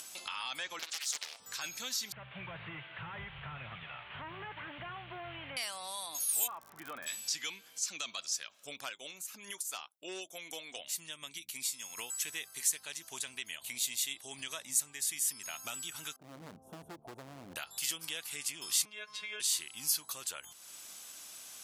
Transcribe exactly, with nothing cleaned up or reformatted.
암에 걸려서 간편 심사 통과 시 가입 가능합니다. 정말 반가운 보험이네요. 더 아프기 전에 지금 상담받으세요. 공팔공 삼육사 오공공공. 십 년 만기 갱신형으로 최대 백 세까지 보장되며 갱신 시 보험료가 인상될 수 있습니다. 만기 환급금은 순수 보장합니다. 기존 계약 해지 후 신계약 체결 시 인수 거절.